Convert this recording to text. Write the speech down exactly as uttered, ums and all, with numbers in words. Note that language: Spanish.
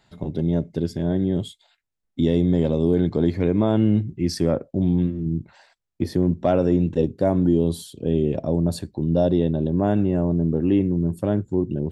cuando tenía trece años y ahí me gradué en el colegio alemán, hice a- un, hice un par de intercambios eh, a una secundaria en Alemania, una en Berlín, una en Frankfurt, me